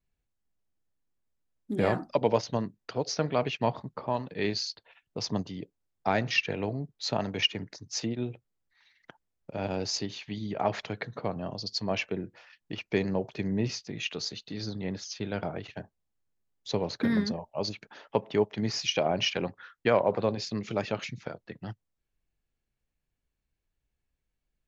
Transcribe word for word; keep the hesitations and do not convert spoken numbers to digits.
Ja, Ja. aber was man trotzdem, glaube ich, machen kann, ist, dass man die Einstellung zu einem bestimmten Ziel äh, sich wie aufdrücken kann. Ja? Also zum Beispiel, ich bin optimistisch, dass ich dieses und jenes Ziel erreiche. Sowas könnte man Mhm. sagen. Also ich habe die optimistische Einstellung. Ja, aber dann ist dann vielleicht auch schon fertig. Ne?